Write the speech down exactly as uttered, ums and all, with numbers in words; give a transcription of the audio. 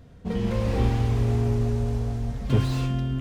よし。